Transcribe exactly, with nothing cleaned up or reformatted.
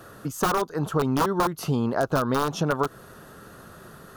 He settled into a new routine at their mansion of